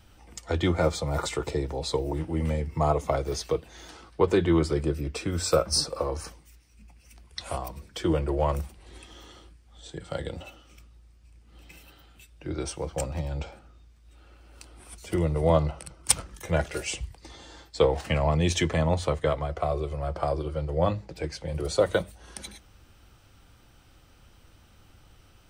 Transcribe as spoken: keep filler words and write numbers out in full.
I do have some extra cable, so we, we may modify this, but what they do is they give you two sets of um, two into one. Let's see if I can do this with one hand. Two into one connectors. So, you know, on these two panels, I've got my positive and my positive into one. That takes me into a second.